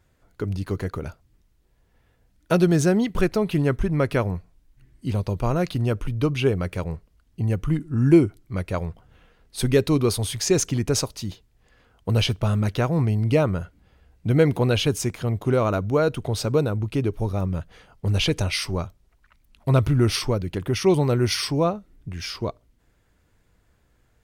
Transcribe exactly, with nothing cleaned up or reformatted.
comme dit Coca-Cola. Un de mes amis prétend qu'il n'y a plus de macarons. Il entend par là qu'il n'y a plus d'objet macaron. Il n'y a plus le macaron. Ce gâteau doit son succès à ce qu'il est assorti. On n'achète pas un macaron, mais une gamme. De même qu'on achète ses crayons de couleur à la boîte ou qu'on s'abonne à un bouquet de programmes. On achète un choix. On n'a plus le choix de quelque chose, on a le choix du choix.